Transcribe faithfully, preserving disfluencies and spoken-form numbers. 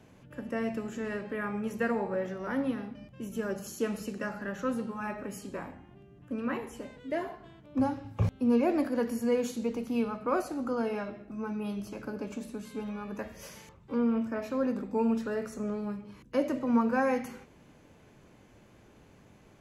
когда это уже прям нездоровое желание сделать всем всегда хорошо, забывая про себя. Понимаете? Да? Да. И, наверное, когда ты задаешь себе такие вопросы в голове в моменте, когда чувствуешь себя немного так, м-м, хорошо ли другому человеку со мной, это помогает